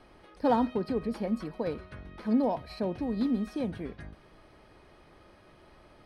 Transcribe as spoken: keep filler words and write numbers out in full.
特朗普就职前集会承诺守住移民限制。